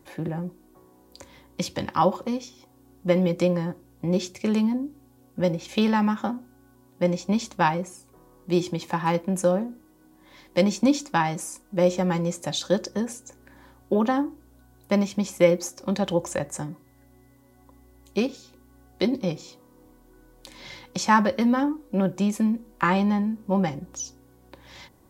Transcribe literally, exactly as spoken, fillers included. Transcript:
fühle. Ich bin auch ich, wenn mir Dinge nicht gelingen, wenn ich Fehler mache, wenn ich nicht weiß, wie ich mich verhalten soll, wenn ich nicht weiß, welcher mein nächster Schritt ist oder wenn ich mich selbst unter Druck setze. Ich bin ich. Ich habe immer nur diesen einen Moment.